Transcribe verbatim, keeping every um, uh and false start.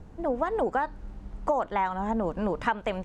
หนูว่าหนูก็โกรธแล้วนะคะหนูหนูทำเต็ม